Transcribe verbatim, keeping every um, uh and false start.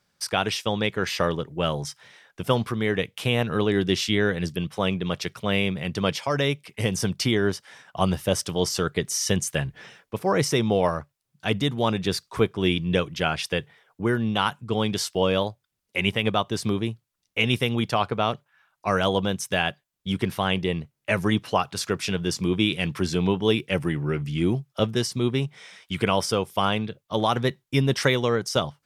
Scottish filmmaker Charlotte Wells. The film premiered at Cannes earlier this year and has been playing to much acclaim and to much heartache and some tears on the festival circuit since then. Before I say more, I did want to just quickly note, Josh, that we're not going to spoil anything about this movie. Anything we talk about are elements that you can find in every plot description of this movie and presumably every review of this movie. You can also find a lot of it in the trailer itself.